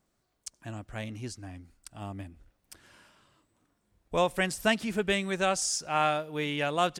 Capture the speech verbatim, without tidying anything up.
And I pray in his name. Amen. Well, friends, thank you for being with us. Uh, we uh, loved